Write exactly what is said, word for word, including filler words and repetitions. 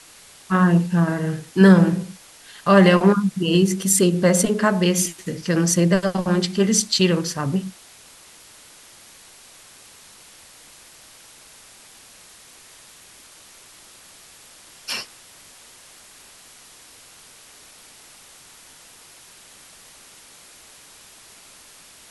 Ai, cara, não. Olha, uma vez que sei pé sem cabeça, que eu não sei de onde que eles tiram, sabe?